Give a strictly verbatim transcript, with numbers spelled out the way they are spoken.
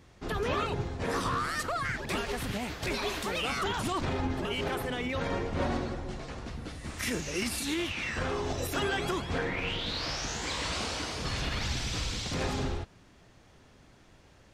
任せて。行かせないよ。クレイジーサンライト。